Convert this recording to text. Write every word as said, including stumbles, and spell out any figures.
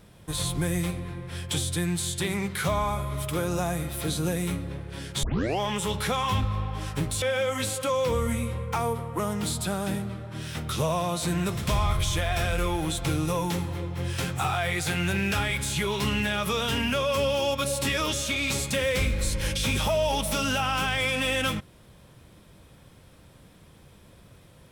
It's made, just instinct carved where life is laid. Storms will come and tear a story, outruns time. Claws in the bark, shadows below, eyes in the night you'll never know. But still she stays, she holds the line in a